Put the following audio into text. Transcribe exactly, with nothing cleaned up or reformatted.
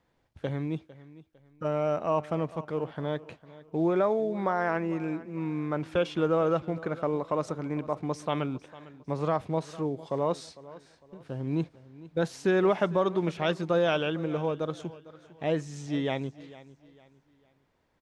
فاهمني؟ فا اه فانا بفكر اروح هناك. ولو ما يعني ال- ما نفعش لا ده ولا ده، ممكن أخل... خلاص اخليني بقى في مصر، اعمل مزرعة في مصر وخلاص. فاهمني؟ بس الواحد برضو مش عايز يضيع العلم اللي هو درسه، عايز يعني